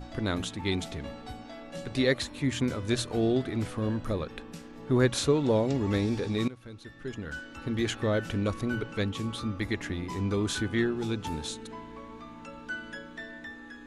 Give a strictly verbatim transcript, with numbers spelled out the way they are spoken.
pronounced against him, but the execution of this old infirm prelate, who had so long remained an inoffensive prisoner, can be ascribed to nothing but vengeance and bigotry in those severe religionists